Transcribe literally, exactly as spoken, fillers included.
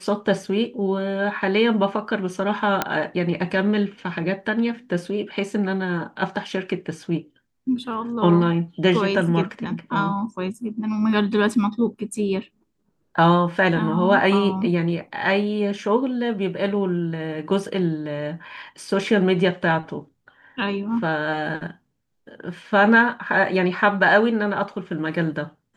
كورسات تسويق، وحاليا بفكر بصراحة آه، يعني أكمل في حاجات تانية في التسويق، بحيث إن أنا أفتح شركة تسويق ما شاء الله. أونلاين، كويس ديجيتال جدا، ماركتينج. اه اه كويس جدا، والمجال دلوقتي مطلوب كتير. اه فعلا، ما هو اه اي اه يعني اي شغل بيبقى له الجزء ال- السوشيال ميديا بتاعته. ايوه. ف فانا ح- يعني حابة قوي ان انا ادخل في المجال ده.